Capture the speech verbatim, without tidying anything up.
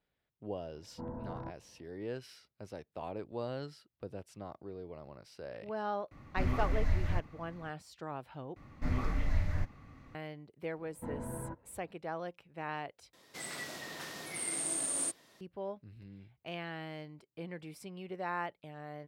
was not as serious as I thought it was, but that's not really what I want to say. Well, I felt like we had one last straw of hope. And there was this psychedelic that people mm-hmm. and introducing you to that and